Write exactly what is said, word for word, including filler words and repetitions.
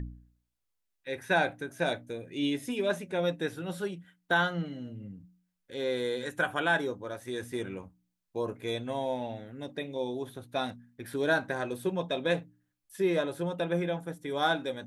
Exacto, exacto. Y sí, básicamente eso. No soy tan eh, estrafalario, por así decirlo, porque no, no tengo gustos tan exuberantes. A lo sumo, tal vez, sí, a lo sumo, tal vez ir a un festival de